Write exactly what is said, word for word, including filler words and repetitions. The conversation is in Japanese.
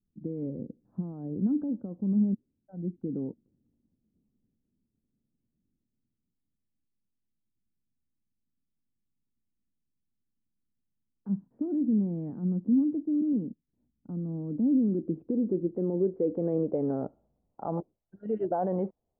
で、はい、何回かこの辺なんですけど、あ、そうですね。あの、基本的に、あの、ダイビングって一人で絶対潜っちゃいけないみたいな、あ、ま、ルールがあるんです